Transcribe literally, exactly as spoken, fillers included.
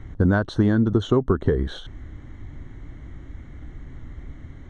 And that's the end of the Soper case.